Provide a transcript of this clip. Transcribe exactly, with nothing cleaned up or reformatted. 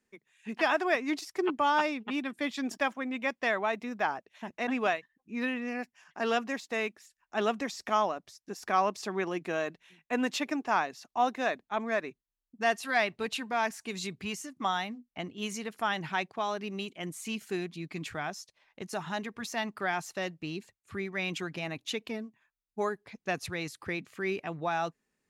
Yeah, other way, you're just gonna buy meat and fish and stuff when you get there. Why do that? Anyway, you I love their steaks. I love their scallops. The scallops are really good. And the chicken thighs, all good. I'm ready. That's right. ButcherBox gives you peace of mind and easy to find high quality meat and seafood you can trust. It's one hundred percent grass-fed beef, free-range organic chicken, pork that's raised crate-free, and wild